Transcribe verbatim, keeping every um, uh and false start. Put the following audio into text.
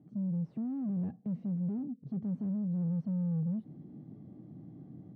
fondation de la F S B, qui est un service de renseignement russe.